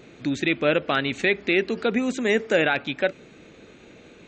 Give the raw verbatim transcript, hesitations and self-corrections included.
दूसरे पर पानी फेंकते तो कभी उसमें तैराकी करते।